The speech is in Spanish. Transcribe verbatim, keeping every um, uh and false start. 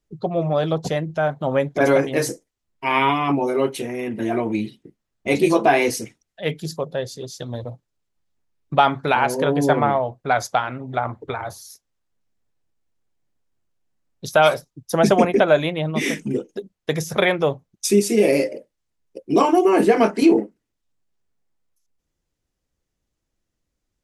como modelo ochenta, noventa Pero también. es, ah, modelo ochenta ya lo vi. Sí, sí. X J S. X J S, ese mero. Van Plus, creo que se llama, Oh, o Plus Van, Van Plus. Está, se me hace bonita la línea, no sé. no, ¿De, de qué estás riendo? sí, sí. eh, no, no, no, es llamativo.